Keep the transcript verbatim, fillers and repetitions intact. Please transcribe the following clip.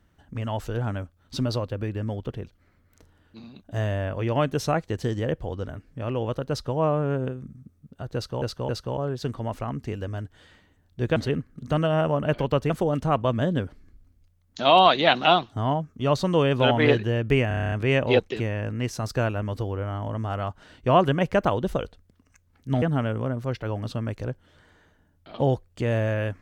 min A fyra här nu. Som jag sa att jag byggde en motor till. Mm. Eh, och jag har inte sagt det tidigare i podden än. Jag har lovat att jag ska att jag ska, jag ska, jag ska liksom komma fram till det, men du kan se. Utan det här var en ett åtta till. Få en tab av mig nu. Ja, gärna. Ja, jag som då är van vid B M W och eh, Nissan Skyline-motorerna och de här. Jag har aldrig meckat Audi förut. Någon här nu, det var den första gången som jag meckade. Ja. Och eh,